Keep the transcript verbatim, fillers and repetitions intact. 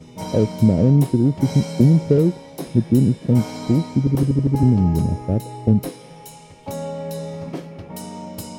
aus meinem beruflichen Umfeld, mit dem ich schon so viele Dinge gemacht habe. Und